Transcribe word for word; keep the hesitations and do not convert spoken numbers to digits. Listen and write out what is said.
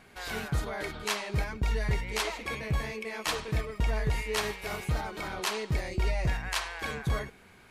She twerking, I'm jerking. She put that thing down, flip it and reverse it. Don't stop my window yet. She twerking.